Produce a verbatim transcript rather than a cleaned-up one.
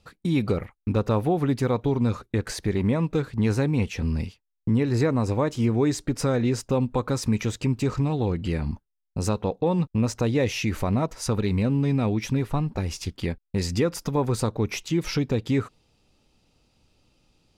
игр, до того в литературных экспериментах незамеченный. Нельзя назвать его и специалистом по космическим технологиям. Зато он настоящий фанат современной научной фантастики, с детства высоко чтивший таких